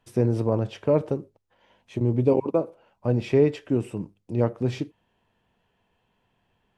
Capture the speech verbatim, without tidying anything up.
listenizi bana çıkartın. Şimdi bir de orada hani şeye çıkıyorsun yaklaşık